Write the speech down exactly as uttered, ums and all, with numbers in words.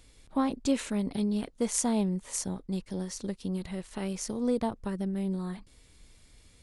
Quite different and yet the same, thought Nicholas, looking at her face all lit up by the moonlight.